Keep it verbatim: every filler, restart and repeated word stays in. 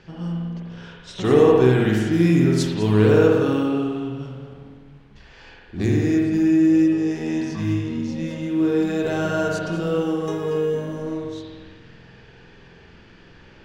Strawberry fields forever. Living is easy with eyes closed.